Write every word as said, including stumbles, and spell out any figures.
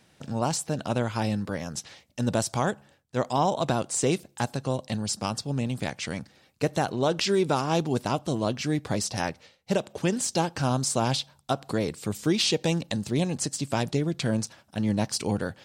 less than other high-end brands. And the best part? They're all about safe, ethical, and responsible manufacturing. Get that luxury vibe without the luxury price tag. Hit up quince.com slash upgrade for free shipping and three sixty-five day returns on your next order.